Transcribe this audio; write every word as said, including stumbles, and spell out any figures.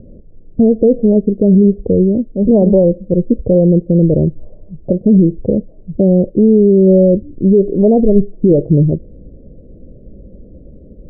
Ну, здається, вона тільки англійською є. Ну, або російською, але ми це не беремо. Короче, англійською. І вона прям ціла книга.